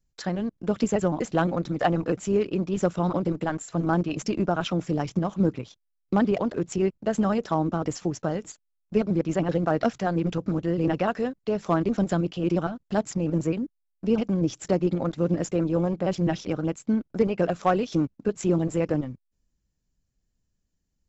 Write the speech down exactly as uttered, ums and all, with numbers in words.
trennen, doch die Saison ist lang und mit einem Özil in dieser Form und dem Glanz von Mandy ist die Überraschung vielleicht noch möglich. Mandy und Özil, das neue Traumpaar des Fußballs? Werden wir die Sängerin bald öfter neben Topmodel Lena Gercke, der Freundin von Sami Khedira, Platz nehmen sehen? Wir hätten nichts dagegen und würden es dem jungen Pärchen nach ihren letzten, weniger erfreulichen, Beziehungen sehr gönnen.